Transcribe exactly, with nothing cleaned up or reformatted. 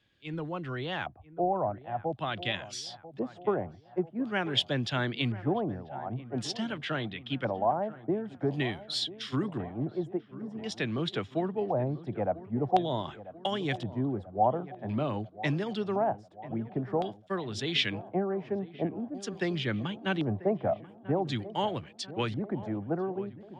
in the Wondery app or on Apple Podcasts. This spring, if you'd rather spend time enjoying your lawn instead of trying to keep it alive, there's good news. TruGreen is the easiest and most affordable way to get a beautiful lawn. All you have to do is water and mow, and they'll do the rest. Weed control, fertilization, aeration, and even some things you might not even think of. They'll do all of it. Well, you could do literally